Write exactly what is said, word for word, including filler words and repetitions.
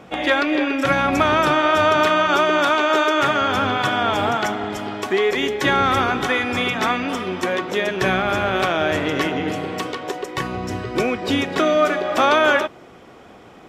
चंद्रमा तेरी चांदनी अंग जलाए, ऊंची तोर